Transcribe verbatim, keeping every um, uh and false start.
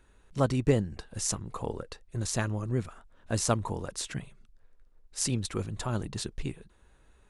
Bloody Bend, as some call it, in the San Juan River, as some call that stream, seems to have entirely disappeared.